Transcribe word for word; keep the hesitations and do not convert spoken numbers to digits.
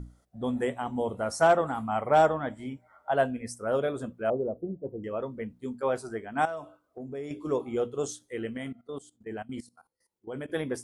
donde amordazaron, amarraron allí al administrador y a los empleados de la finca, se llevaron veintiún cabezas de ganado, un vehículo y otros elementos de la misma. Igualmente la investigación